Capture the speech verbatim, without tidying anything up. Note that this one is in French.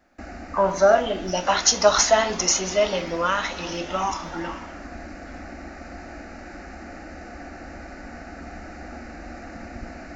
En vol, la partie dorsale de ses ailes est noire et les bords blancs.